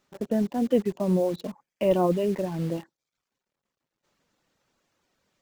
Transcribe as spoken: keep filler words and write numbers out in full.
Rappresentante più famoso: Erode il Grande.